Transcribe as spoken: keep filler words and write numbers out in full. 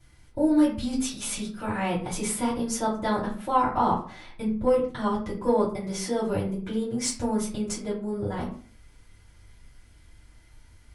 Oh, my beauties, he cried, as he sat himself down afar off, and poured out the gold and the silver and the gleaming stones into the moonlight.